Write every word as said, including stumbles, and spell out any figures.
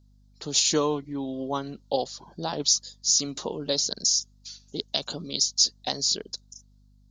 To show you one of life's simple lessons, the alchemist answered.